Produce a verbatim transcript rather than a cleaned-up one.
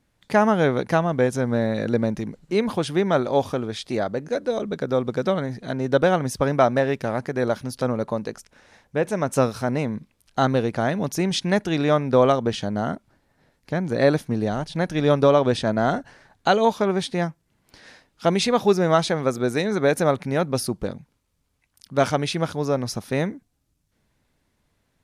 כמה, כמה בעצם אלמנטים. אם חושבים על אוכל ושתייה, בגדול, בגדול, בגדול, אני, אני אדבר על מספרים באמריקה, רק כדי להכניס אותנו לקונטקסט. בעצם הצרכנים האמריקאים מוציאים שני טריליון דולר בשנה, כן, זה אלף מיליארד, שני טריליון דולר בשנה, על אוכל ושתייה. חמישים אחוז ממה שהם מבזבזים זה בעצם על קניות בסופר. וה-חמישים אחוז הנוספים,